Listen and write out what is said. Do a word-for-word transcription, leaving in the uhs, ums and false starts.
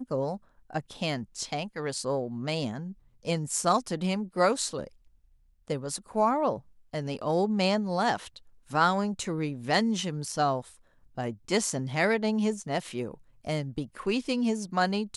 uncle, a cantankerous old man, insulted him grossly. There was a quarrel, and the old man left, vowing to revenge himself by disinheriting his nephew and bequeathing his money